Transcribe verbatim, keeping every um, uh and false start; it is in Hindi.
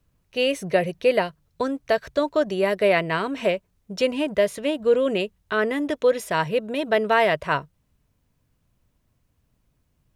केसगढ़ किला उन तख़्तों को दिया गया नाम है जिन्हें दसवें गुरु ने आनंदपुर साहिब में बनवाया था।